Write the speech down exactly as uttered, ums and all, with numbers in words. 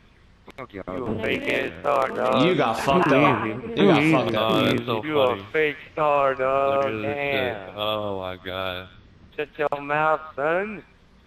Fake ass Stardog. You got fucked up. You got fucked up. Oh, that's so you funny. A fake Stardog. Damn. Oh my god. Shut your mouth, son.